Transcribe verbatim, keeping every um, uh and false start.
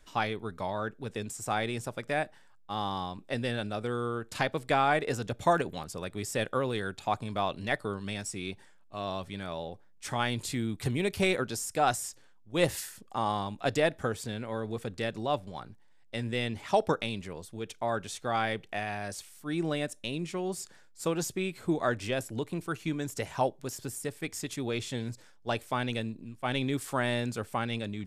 high regard within society and stuff like that. Um, and then another type of guide is a departed one. So like we said earlier, talking about necromancy of, you know, trying to communicate or discuss with um, a dead person or with a dead loved one. And then helper angels, which are described as freelance angels, so to speak, who are just looking for humans to help with specific situations, like finding a finding new friends or finding a new